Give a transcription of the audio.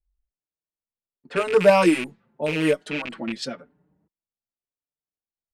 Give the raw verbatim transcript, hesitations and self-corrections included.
Turn the value all the way up to one twenty-seven.